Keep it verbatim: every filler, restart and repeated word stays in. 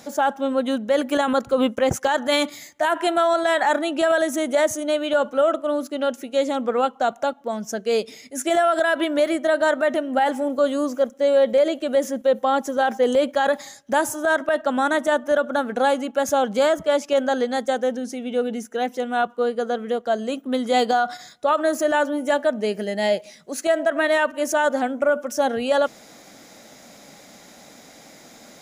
तो साथ में मौजूद बेल की अलामत को भी प्रेस कर दें ताकि मैं ऑनलाइन अर्निंग के हवाले से जैसी नई वीडियो अपलोड करूं उसकी नोटिफिकेशन बर वक्त आप तक पहुंच सके। इसके अलावा अगर आप भी मेरी तरह घर बैठे मोबाइल फ़ोन को यूज़ करते हुए डेली के बेसिस पे पाँच हज़ार से लेकर दस हज़ार रुपये कमाना चाहते हो, अपना विड्रॉ पैसा और जायज़ कैश के अंदर लेना चाहते हैं तो इसी वीडियो की डिस्क्रिप्शन में आपको एक अदर वीडियो का लिंक मिल जाएगा, तो आपने उसे लाजमी जाकर देख लेना है। उसके अंदर मैंने आपके साथ हंड्रेड परसेंट रियल